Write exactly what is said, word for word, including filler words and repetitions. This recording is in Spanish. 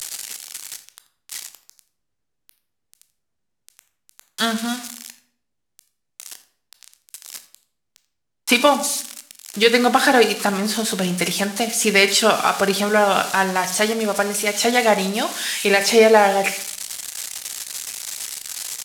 Ujú. Sí, po. Yo tengo pájaros y también son súper inteligentes. Sí, de hecho, a- por ejemplo, a la Chaya mi papá le decía Chaya cariño y la Chaya la,